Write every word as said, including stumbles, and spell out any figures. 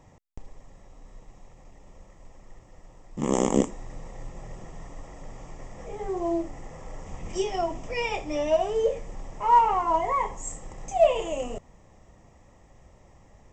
Ew, ew, Brittany. Oh, that stinks.